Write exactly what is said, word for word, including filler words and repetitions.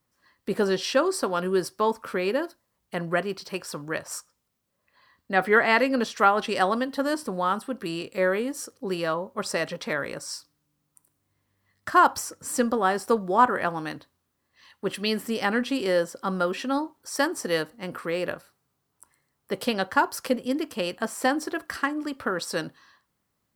because it shows someone who is both creative and ready to take some risks. Now, if you're adding an astrology element to this, the wands would be Aries, Leo, or Sagittarius. Cups symbolize the water element, which means the energy is emotional, sensitive, and creative. The King of Cups can indicate a sensitive, kindly person